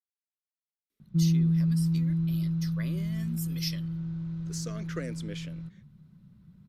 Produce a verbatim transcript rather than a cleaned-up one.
To Hemisphere and Transmission. The song Transmission